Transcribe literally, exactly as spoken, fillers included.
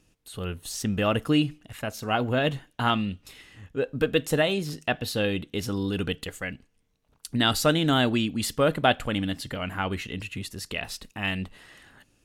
sort of symbiotically, if that's the right word. Um, but, but but today's episode is a little bit different. Now, Sunny and I, we we spoke about twenty minutes ago on how we should introduce this guest, and